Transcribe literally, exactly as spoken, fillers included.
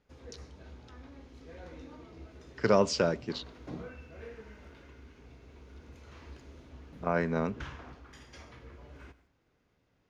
Kral Şakir. Aynen.